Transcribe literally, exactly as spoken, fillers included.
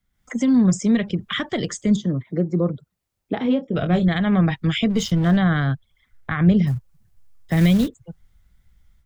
كتير من الممثلين مركب حتى الاكستنشن والحاجات دي برضو. لا هي بتبقى باينه، انا ما بح- ما احبش ان انا اعملها. فاهماني؟